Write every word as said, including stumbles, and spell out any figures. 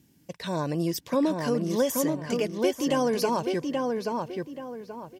dot com and use promo code LISTEN to get fifty dollars off your fifty dollars off your fifty dollars off.